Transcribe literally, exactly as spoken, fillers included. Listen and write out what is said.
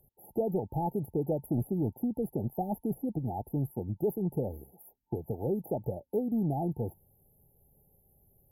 Schedule package pickups and see your cheapest and fastest shipping options from different carriers, with the rates up to eighty-nine percent.